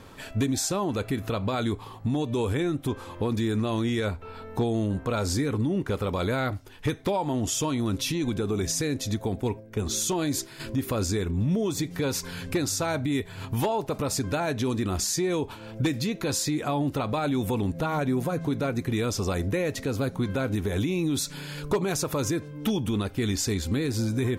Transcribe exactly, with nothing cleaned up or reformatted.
Demissão daquele trabalho modorrento onde não ia com prazer nunca trabalhar. Retoma um sonho antigo de adolescente de compor canções, de fazer músicas. Quem sabe volta para a cidade onde nasceu, dedica-se a um trabalho voluntário, vai cuidar de crianças aidéticas, vai cuidar de velhinhos, começa a fazer tudo naqueles seis meses e de repente